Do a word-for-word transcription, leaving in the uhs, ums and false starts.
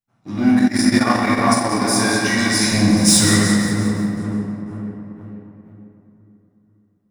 Luke is the only gospel that says Jesus came to serve.